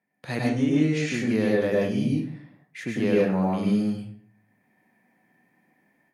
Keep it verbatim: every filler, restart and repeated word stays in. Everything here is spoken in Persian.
پدیده شوگرودگی، شوگرمامی